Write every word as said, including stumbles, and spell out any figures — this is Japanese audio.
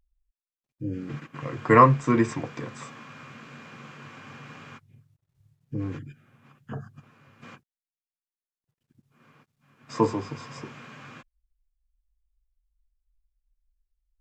うん。グランツーリスモってやつ。うん。そうそうそうそうそう。